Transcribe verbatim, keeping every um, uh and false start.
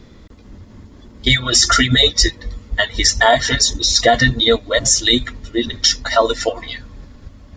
He was cremated, and his ashes were scattered near Westlake Village, California.